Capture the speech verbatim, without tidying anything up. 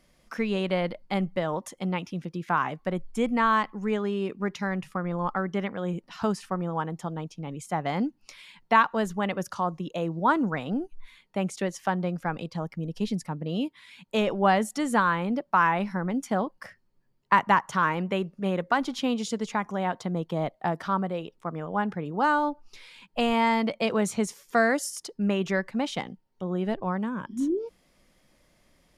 created and built in nineteen fifty-five, but it did not really return to Formula One or didn't really host Formula One until nineteen ninety-seven. That was when it was called the A one ring, thanks to its funding from a telecommunications company. It was designed by Herman Tilke. At that time, they made a bunch of changes to the track layout to make it accommodate Formula One pretty well. And it was his first major commission, believe it or not. Mm-hmm.